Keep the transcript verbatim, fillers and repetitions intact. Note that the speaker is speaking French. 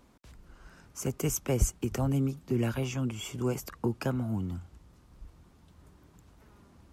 Cette espèce est endémique de la région du Sud-Ouest au Cameroun.